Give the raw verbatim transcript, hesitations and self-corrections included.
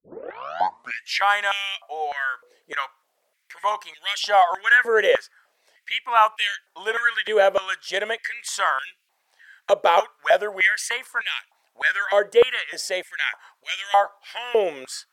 China or, you know, provoking Russia or whatever it is. People out there literally do have a legitimate concern about whether we are safe or not, whether our data is safe or not, whether our homes